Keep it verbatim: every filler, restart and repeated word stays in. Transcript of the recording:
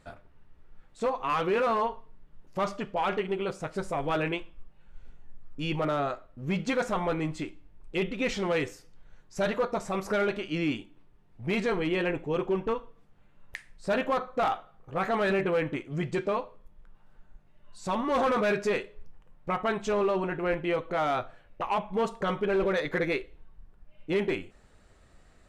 so ఆ వేలో first పాలిటెక్నిక్లో success అవ్వాలని ఈ మన విద్యకు సంబంధించి ఎడ్యుకేషన్ వైజ్ సరికొత్త సంస్కరణలకి ఇది బీజం వేయాలని కోరుకుంటూ సరికొత్త రకమైనటువంటి విద్యతో సమ్మోహన పరిచే ప్రపంచంలో ఉన్నటువంటి యొక్క టాప్ మోస్ట్ కంపెనీలు కూడా ఇక్కడికి ఏంటి